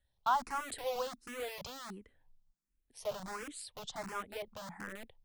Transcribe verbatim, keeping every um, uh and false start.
"I come to awake you indeed," said a voice which had not yet been heard.